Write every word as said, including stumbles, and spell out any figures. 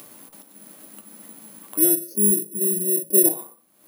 включи винни пух